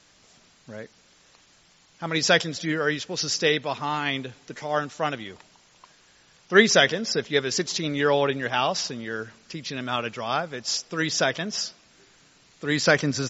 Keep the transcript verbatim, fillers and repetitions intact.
right? How many seconds do you, are you supposed to stay behind the car in front of you? Three seconds. If you have a sixteen-year-old in your house and you're teaching him how to drive, it's three seconds. Three seconds is